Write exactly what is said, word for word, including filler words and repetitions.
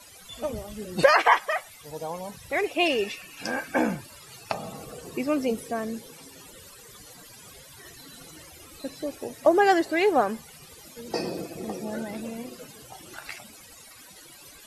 Hold that one on. They're in a cage. These ones need sun. That's so cool. Oh my god, there's three of them. There's one right here.